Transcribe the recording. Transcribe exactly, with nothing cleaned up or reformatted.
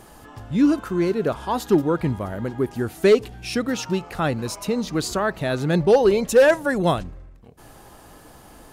You have created a hostile work environment with your fake, sugar-sweet kindness tinged with sarcasm and bullying to everyone.